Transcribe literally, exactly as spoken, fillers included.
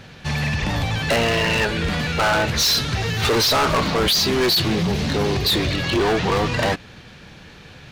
Um, but for the start of our series, we will go to Yu-Gi-Oh! World and